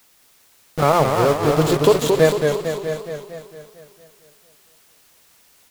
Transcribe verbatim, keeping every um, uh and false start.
Não, eu, eu de todos os tempos.